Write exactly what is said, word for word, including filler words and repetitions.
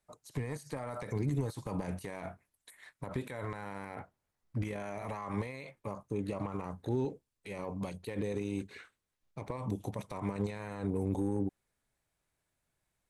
sebenarnya secara teknik juga suka baca, tapi karena dia rame waktu zaman aku ya baca dari apa buku pertamanya, nunggu